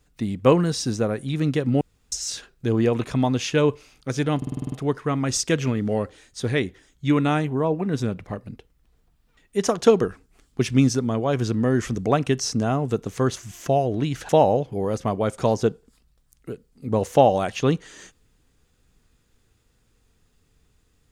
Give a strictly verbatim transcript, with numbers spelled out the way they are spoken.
The bonus is that I even get more guests that will be able to come on the show as I don't have to work around my schedule anymore. So hey, you and I, we're all winners in that department. It's October, which means that my wife has emerged from the blankets now that the first fall leaf fall, or as my wife calls it, well, fall actually.